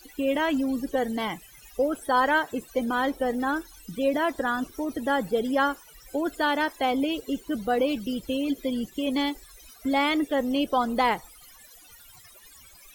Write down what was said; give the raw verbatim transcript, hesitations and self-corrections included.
केह्ड़ा यूज करना ऐ, ओह् सारा इस्तेमाल करना। जेह्ड़ा ट्रांसपोर्ट दा जरिया ओह् सारा पैह्‌ले इक बड़े डिटेल तरीके नै प्लैन करने पौंदा ऐ।